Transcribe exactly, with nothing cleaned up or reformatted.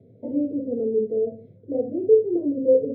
Leveraging thermometer. Leveraging thermometer is